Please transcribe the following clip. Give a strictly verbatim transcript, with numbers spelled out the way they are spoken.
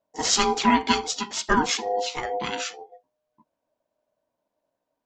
The Center Against Expulsions Foundation.